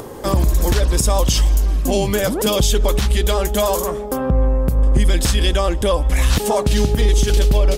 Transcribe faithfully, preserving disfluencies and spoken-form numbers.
On rap des Ouch. Oh merde, je sais pas qui qui est dans le tort. Ils veulent tirer dans le top. Fuck you bitch, j'étais pas là.